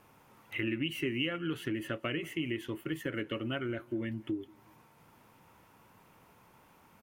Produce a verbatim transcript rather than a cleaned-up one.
El Vice-Diablo se les aparece y les ofrece retornar a la juventud.